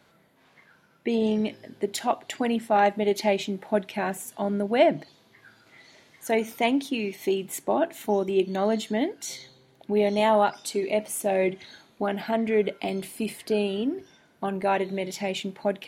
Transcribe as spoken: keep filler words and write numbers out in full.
being the top twenty-five meditation podcasts on the web. So thank you, FeedSpot, for the acknowledgement. We are now up to episode one hundred fifteen on Guided Meditation Podcast.